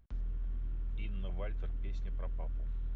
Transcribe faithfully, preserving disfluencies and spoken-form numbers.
инна вальтер песня про папу